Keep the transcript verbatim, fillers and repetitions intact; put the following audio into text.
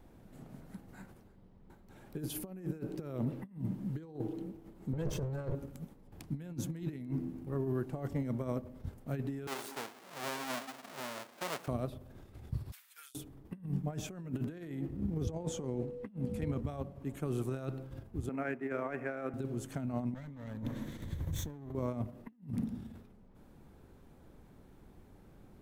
It's funny that um, Bill mentioned that men's meeting where we were talking about ideas around uh, Pentecost, because my sermon today was also came about because of that. It was an idea I had that was kind of on my mind. So uh,